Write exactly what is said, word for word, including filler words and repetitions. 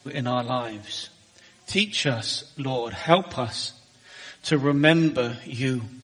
in our lives. Teach us, Lord, help us to remember you.